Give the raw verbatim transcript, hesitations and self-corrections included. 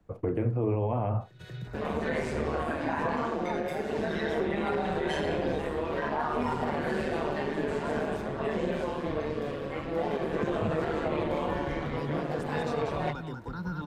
Bị chấn thương luôn á hả? La temporada